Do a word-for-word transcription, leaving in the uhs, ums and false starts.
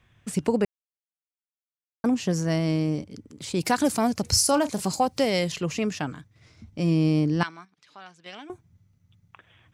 סיפור בנו שזה, שיקח לפנות את הפסולת לפחות שלושים שנה. למה? את יכולה להסביר לנו?